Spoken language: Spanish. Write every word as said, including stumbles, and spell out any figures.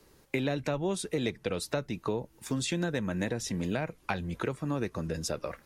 El altavoz electrostático funciona de manera similar al micrófono de condensador.